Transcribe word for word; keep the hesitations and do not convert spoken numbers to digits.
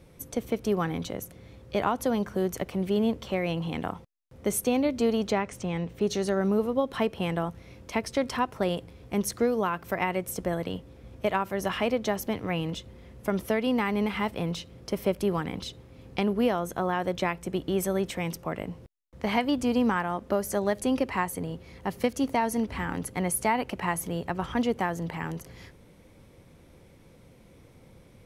to fifty-one inches. It also includes a convenient carrying handle. The standard duty jack stand features a removable pipe handle, textured top plate, and screw lock for added stability. It offers a height adjustment range from thirty-nine and a half inch to fifty-one inch, and wheels allow the jack to be easily transported. The heavy-duty model boasts a lifting capacity of fifty thousand pounds and a static capacity of one hundred thousand pounds,